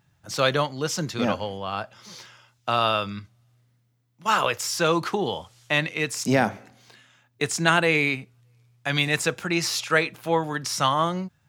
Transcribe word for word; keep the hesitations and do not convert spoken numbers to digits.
so I don't listen to it yeah. a whole lot. Um, wow, it's so cool. And it's yeah, it's not a, I mean, it's a pretty straightforward song,